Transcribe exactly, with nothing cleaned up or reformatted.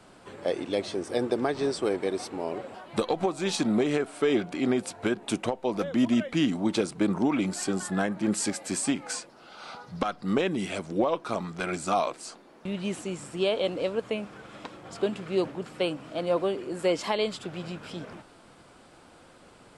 uh, elections, and the margins were very small. The opposition may have failed in its bid to topple the B D P, which has been ruling since nineteen sixty-six. But many have welcomed the results. U D C is here and everything is going to be a good thing, and you're going, it's a challenge to B D P.